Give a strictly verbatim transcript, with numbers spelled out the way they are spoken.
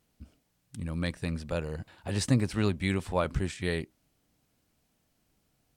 you know, make things better. I just think it's really beautiful. I appreciate